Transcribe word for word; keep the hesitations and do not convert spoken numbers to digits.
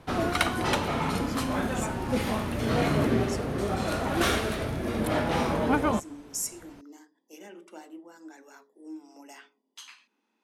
Si yonna era lutwalibwa nga lwakuwummula.